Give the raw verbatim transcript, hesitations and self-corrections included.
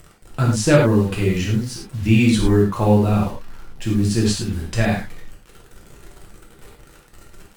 On several occasions, these were called out to resist an attack.